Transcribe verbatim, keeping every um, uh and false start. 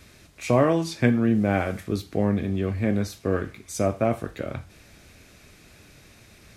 Charles Henry Madge was born in Johannesburg, South Africa.